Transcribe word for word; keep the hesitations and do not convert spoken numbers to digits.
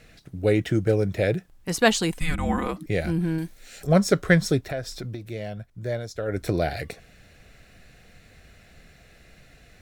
way too Bill and Ted. Especially Theodora. Yeah. Mm-hmm. Once the princely test began, then it started to lag.